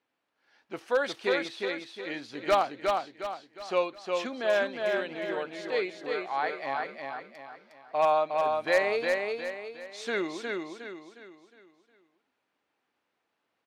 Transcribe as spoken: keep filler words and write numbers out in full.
The first, the first case, case is the gun. The gun. gun. So, so two men here in New York State, where I am, um, um, they, they sued, sued